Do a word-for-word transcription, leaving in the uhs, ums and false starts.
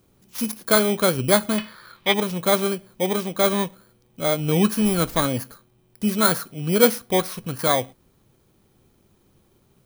Всичко казано каза. Бяхме, образно казано, образно казано а, научени на това нещо. Ти знаеш, умираш, почваш от начало.